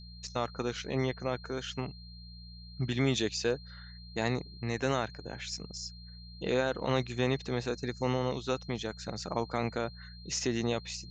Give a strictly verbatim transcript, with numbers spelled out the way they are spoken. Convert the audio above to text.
işte arkadaşın, en yakın arkadaşın bilmeyecekse, yani neden arkadaşsınız? Eğer ona güvenip de mesela telefonu ona uzatmayacaksan, al kanka istediğini yap, istediğini